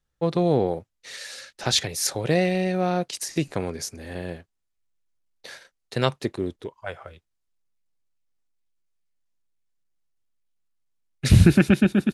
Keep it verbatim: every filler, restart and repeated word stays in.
ほど。確かにそれはきついかもですね。ってなってくると、はいはい。